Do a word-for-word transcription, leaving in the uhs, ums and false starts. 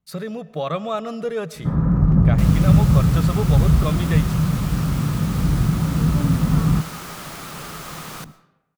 ସରେ ମୁଁ ପରମ ଆନନ୍ଦରେ ଅଛି, କାହିଁକିନା ମୋ ଖର୍ଚ୍ଚ ସବୁ ବହୁତ କମି ଯାଇଛି।